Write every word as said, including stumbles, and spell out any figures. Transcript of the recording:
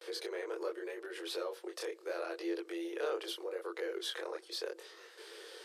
His commandment, love your neighbors yourself, we take that idea to be, oh, just whatever goes, kind of like you said.